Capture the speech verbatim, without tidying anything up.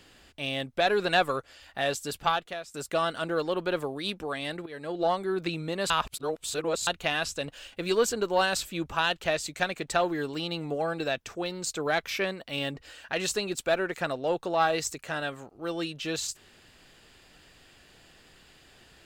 And better than ever, as this podcast has gone under a little bit of a rebrand. We are no longer the Minnesota podcast, and if you listen to the last few podcasts, you kind of could tell we were leaning more into that Twins direction, and I just think it's better to kind of localize, to kind of really just